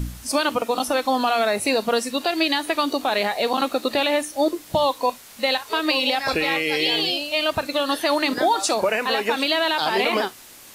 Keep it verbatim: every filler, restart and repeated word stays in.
Es bueno porque uno se ve como malagradecido, pero si tú terminaste con tu pareja, es bueno que tú te alejes un poco de la familia, porque sí. Aquí en lo particular no se unen mucho por ejemplo, a la yo, familia de la pareja. No me,